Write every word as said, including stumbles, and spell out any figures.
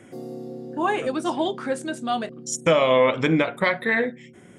Boy, it was a whole Christmas moment. So the Nutcracker